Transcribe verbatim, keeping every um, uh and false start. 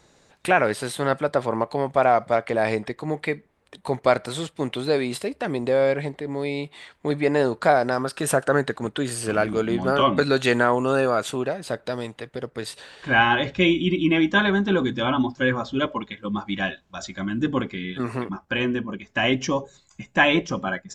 Claro, esa es una plataforma como para, para que la gente como que comparta sus puntos de vista y también debe haber gente muy, muy bien educada, nada más que exactamente como tú dices, el Un, un algoritmo pues montón. lo llena a uno de basura, exactamente, pero pues Claro, es que ir- inevitablemente lo que te van a mostrar es basura porque es lo más viral, básicamente porque es lo que ujú, más prende, porque está hecho, está hecho para que